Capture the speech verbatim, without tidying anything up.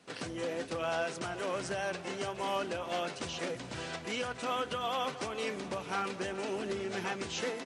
یه تو از من و زردی و مال آتیشه، بیا تا دعا کنیم با هم بمونیم همیشه.